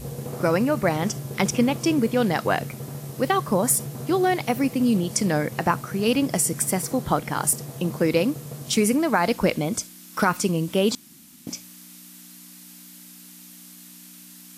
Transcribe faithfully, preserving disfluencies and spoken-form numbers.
growing your brand, and connecting with your network. With our course, you'll learn everything you need to know about creating a successful podcast, including choosing the right equipment, crafting engagement,